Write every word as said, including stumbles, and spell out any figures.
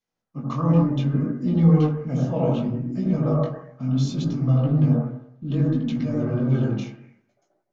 According to Inuit mythology, Ingeluk and his sister Malina lived together in a village.